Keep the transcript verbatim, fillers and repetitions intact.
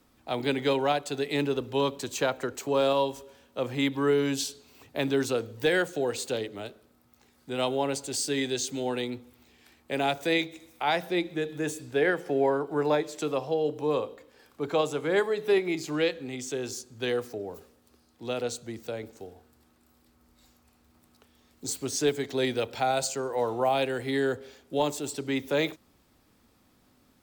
I'm going to go right to the end of the book, to chapter twelve of Hebrews. And there's a therefore statement that I want us to see this morning. And I think I think that this therefore relates to the whole book. Because of everything he's written, he says, therefore, let us be thankful. And specifically, the pastor or writer here wants us to be thankful